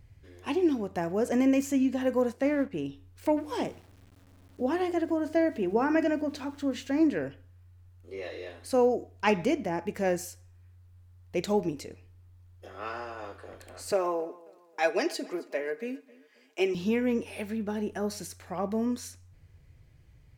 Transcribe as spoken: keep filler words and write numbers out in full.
I didn't know what that was. And then they say you got to go to therapy. For what? Why do I got to go to therapy? Why am I going to go talk to a stranger? Yeah, yeah. So I did that because they told me to. Ah, okay, okay. So I went to group therapy, and hearing everybody else's problems